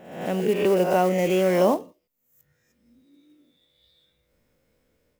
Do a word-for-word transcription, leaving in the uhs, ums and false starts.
നമുക്ക് ഇട്ട് കൊടുക്കാവുന്നതേ ഉള്ളൂ.